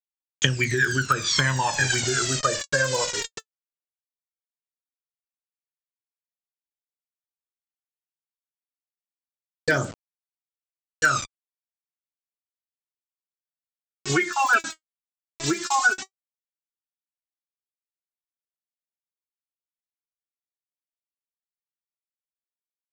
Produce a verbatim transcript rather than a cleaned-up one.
And we did. We played Sandlot. And we did. We played Sandlot. Yeah. Yeah. We call it. We call it.